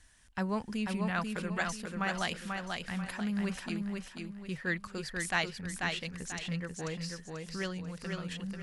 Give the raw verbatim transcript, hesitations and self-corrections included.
I won't leave you now for the rest of my life. My life. I'm coming with you. With you. He heard close beside him Ushanka's tender voice, thrilling with emotion.